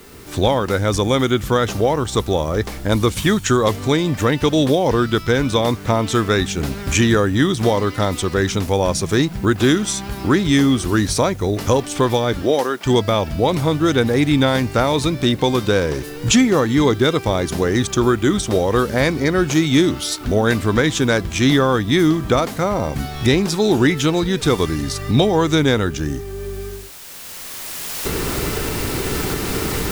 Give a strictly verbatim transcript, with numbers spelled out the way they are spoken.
Florida has a limited fresh water supply, and the future of clean, drinkable water depends on conservation. G R U's water conservation philosophy, reduce, reuse, recycle, helps provide water to about one hundred eighty-nine thousand people a day. G R U identifies ways to reduce water and energy use. More information at G R U dot com. Gainesville Regional Utilities, more than energy.